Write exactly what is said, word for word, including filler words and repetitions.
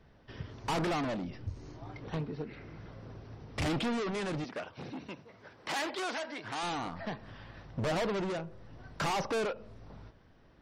ਅੱਗ ਲਾਉਣ ਵਾਲੀ ਹੈ। Thank you sir. Thank you ਵੀ ਉਨੀ એનર્ਜੀ ਚ ਕਰ। ਥੈਂਕ ਯੂ ਸਰ ਜੀ। ਹਾਂ ਬਹੁਤ ਵਧੀਆ, ਖਾਸ ਕਰ